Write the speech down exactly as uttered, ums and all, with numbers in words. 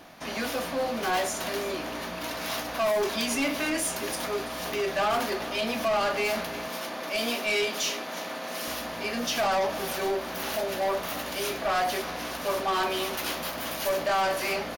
Beautiful, nice and neat. How easy it is. It could be done with any body, any age. Even child could do homework, any project for mommy, for daddy.